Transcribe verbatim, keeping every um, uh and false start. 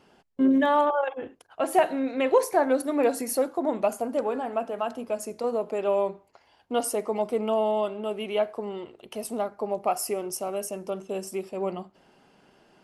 No, o sea, m- me gustan los números y soy como bastante buena en matemáticas y todo, pero no sé, como que no, no diría como, que es una como pasión, ¿sabes? Entonces dije, bueno.